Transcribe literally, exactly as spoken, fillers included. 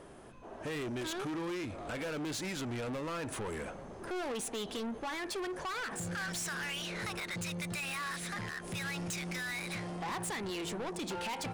Hey, Miss huh? Kuroi, I got a Miss Izumi on the line for you. Kuroi speaking. Why aren't you in class? I'm sorry. I gotta take the day off. I'm not feeling too good. That's unusual. Did you catch a